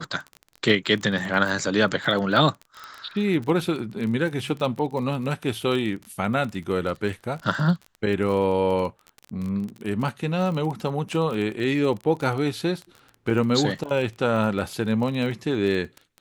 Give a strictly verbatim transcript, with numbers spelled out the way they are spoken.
gusta. ¿Qué, qué tenés ganas de salir a pescar a algún lado? Sí, por eso, eh, mirá que yo tampoco, no, no es que soy fanático de la pesca, Ajá. pero mm, eh, más que nada me gusta mucho, eh, he ido pocas veces, pero me Sí. gusta esta, la ceremonia, ¿viste? De,